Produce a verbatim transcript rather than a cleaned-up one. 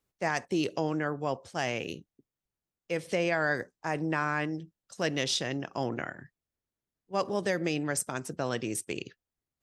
that the owner will play if they are a non-clinician owner? What will their main responsibilities be?